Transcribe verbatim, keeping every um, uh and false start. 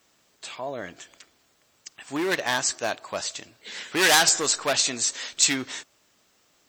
tolerant. If we were to ask that question, if we were to ask those questions to